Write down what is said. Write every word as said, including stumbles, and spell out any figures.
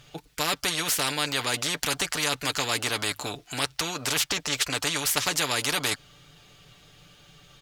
ಪಾಪೆಯು ಸಾಮಾನ್ಯವಾಗಿ ಪ್ರತಿಕ್ರಿಯಾತ್ಮಕವಾಗಿರಬೇಕು ಮತ್ತು ದೃಷ್ಟಿ ತೀಕ್ಷ್ಣತೆಯು ಸಹಜವಾಗಿರಬೇಕು.